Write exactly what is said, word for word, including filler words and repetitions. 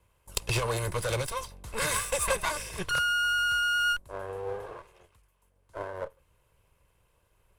J'ai envoyé mes potes à l'abattoir.